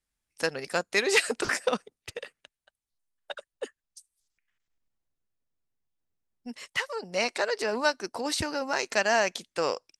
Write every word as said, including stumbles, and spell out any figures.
たのに買ってるじゃんとか言って。うん、多分ね、彼女はうまく交渉がうまいから、きっと